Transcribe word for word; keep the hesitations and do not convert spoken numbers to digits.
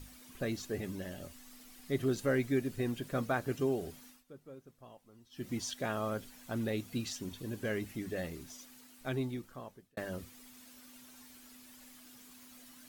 place for him now. It was very good of him to come back at all, but both apartments should be scoured and made decent in a very few days, and a new carpet down.